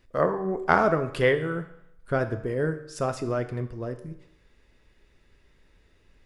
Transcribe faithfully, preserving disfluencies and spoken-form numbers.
"Oh, I don't care," cried the bear, saucy-like and impolitely.